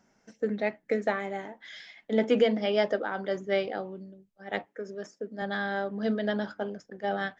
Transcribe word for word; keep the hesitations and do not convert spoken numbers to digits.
بس نركّز على النتيجة النهائية هتبقى عاملة إزاي، أو إنه هاركّز بس إن أنا مهم إن أنا أخلّص الجامعة،